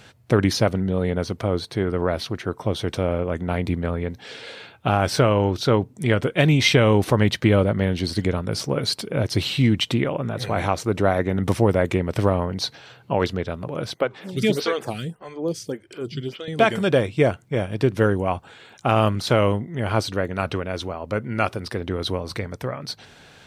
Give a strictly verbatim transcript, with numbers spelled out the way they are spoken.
thirty-seven million as opposed to the rest, which are closer to like ninety million. Uh, so, so you know, the, any show from H B O that manages to get on this list, that's a huge deal, and that's yeah. why House of the Dragon and before that Game of Thrones always made it on the list. But was Game of Thrones high on the list, like uh, traditionally? Back like in a, the day, yeah, yeah, it did very well. Um, so you know, House of the Dragon not doing as well, but nothing's going to do as well as Game of Thrones.